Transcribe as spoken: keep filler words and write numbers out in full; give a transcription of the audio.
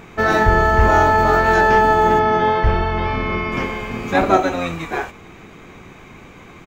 Sir, tatanungin kita.